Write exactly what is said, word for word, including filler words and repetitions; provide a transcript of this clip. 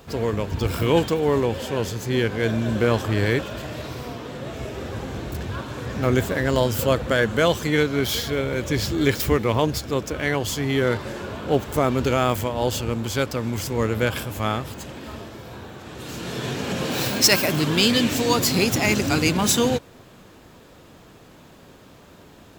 De oorlog, de grote oorlog zoals het hier in België heet. Nou ligt Engeland vlakbij België, dus uh, het is, ligt voor de hand dat de Engelsen hier op kwamen draven als er een bezetter moest worden weggevaagd. Zeg, en de Melenpoort heet eigenlijk alleen maar zo?